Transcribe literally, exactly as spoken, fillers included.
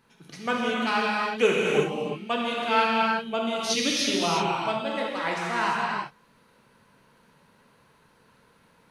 มันมีการเกิดผลมันมีการมันมีชีวิตชีวามันไม่ได้ตายซาก